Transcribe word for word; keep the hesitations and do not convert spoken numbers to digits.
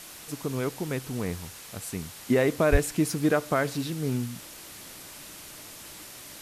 quando eu cometo um erro, assim. E aí parece que isso vira parte de mim.